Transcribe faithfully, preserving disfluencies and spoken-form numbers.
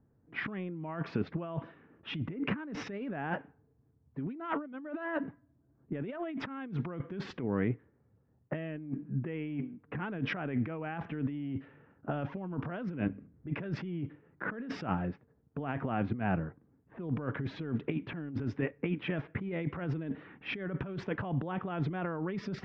trained Marxist. Well, she did kind of say that. Do we not remember that? Yeah, the L A Times broke this story, and they kind of try to go after the uh, former president because he criticized Black Lives Matter. Phil Burke, who served eight terms as the H F P A president, shared a post that called Black Lives Matter a racist